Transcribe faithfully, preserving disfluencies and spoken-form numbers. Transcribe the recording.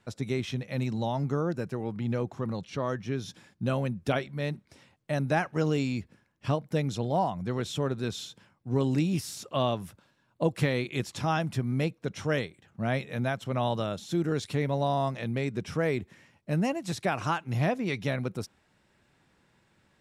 investigation any longer, that there will be no criminal charges, no indictment. And that really helped things along. There was sort of this release of, okay, it's time to make the trade, right? And that's when all the suitors came along and made the trade. And then it just got hot and heavy again with the